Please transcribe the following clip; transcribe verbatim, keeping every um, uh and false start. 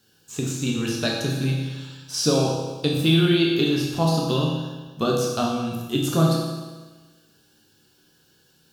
sixteen respectively. So in theory it is possible, but um, it's going to